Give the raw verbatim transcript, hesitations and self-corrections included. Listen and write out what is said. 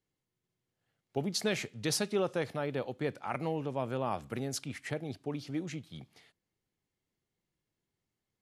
Po víc než deseti letech najde opět Arnoldova vila v brněnských Černých Polích využití.